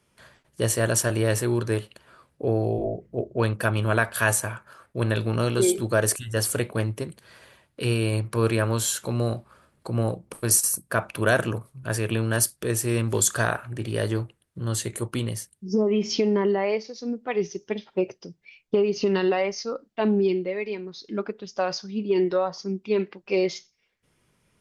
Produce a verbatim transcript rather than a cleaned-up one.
ya sea a la salida de ese burdel o, o- o en camino a la casa o en alguno de los Sí. lugares que ellas frecuenten, eh, podríamos como, como pues capturarlo, hacerle una especie de emboscada, diría yo. No sé qué opines. Y adicional a eso, eso me parece perfecto. Y adicional a eso, también deberíamos, lo que tú estabas sugiriendo hace un tiempo, que es